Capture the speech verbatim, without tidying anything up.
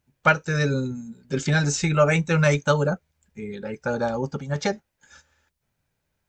parte del, del final del siglo veinte en una dictadura, eh, la dictadura de Augusto Pinochet.